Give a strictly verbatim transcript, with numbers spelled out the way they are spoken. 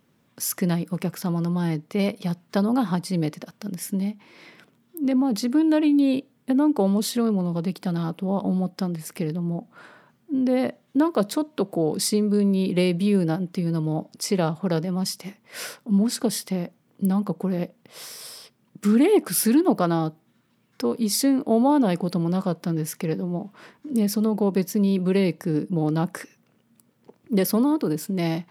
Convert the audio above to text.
少ないお客様の前でやったのが初めてだったんですね。でまあ自分なりになんか面白いものができたなとは思ったんですけれども、でなんかちょっとこう新聞にレビューなんていうのもちらほら出まして、もしかしてなんかこれブレイクするのかなと一瞬思わないこともなかったんですけれども、ね、その後別にブレイクもなく、でその後ですね